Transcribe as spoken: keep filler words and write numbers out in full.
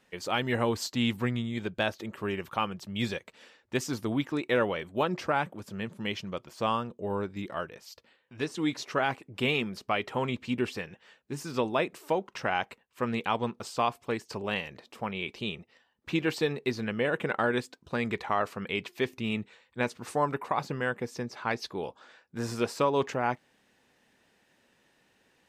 I'm your host, Steve, bringing you the best in Creative Commons music. This is the Weekly Airwave, one track with some information about the song or the artist. This week's track, Games by Tony Peterson. This is a light folk track from the album A Soft Place to Land, twenty eighteen. Peterson is an American artist playing guitar from age fifteen and has performed across America since high school. This is a solo track.